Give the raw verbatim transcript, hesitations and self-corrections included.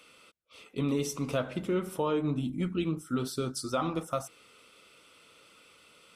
Im nächsten Kapitel folgen die übrigen Flüsse zusammengefasst.